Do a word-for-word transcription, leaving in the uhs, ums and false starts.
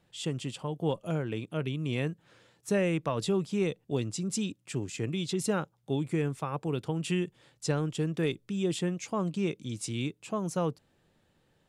甚至超过二零二零年。在保就业、稳经济主旋律之下，国务院发布了通知，将针对毕业生创业以及创造